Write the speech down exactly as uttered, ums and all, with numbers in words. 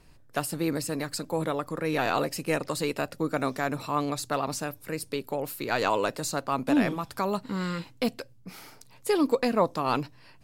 tässä viimeisen jakson kohdalla, kun Riia ja Aleksi kertoi siitä, että kuinka ne on käynyt Hangossa pelaamassa frisbee-golfia ja olleet jossain Tampereen mm. matkalla. Mm. Että silloin kun erotaan